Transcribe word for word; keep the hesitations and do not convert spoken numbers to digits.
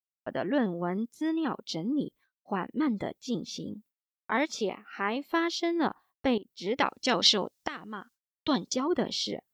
我的论文资料整理缓慢地进行，而且还发生了被指导教授大骂断交的事。